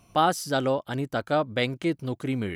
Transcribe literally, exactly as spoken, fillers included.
Pass जालो आनी ताका बँकेंत नोकरी मेळ्ळी.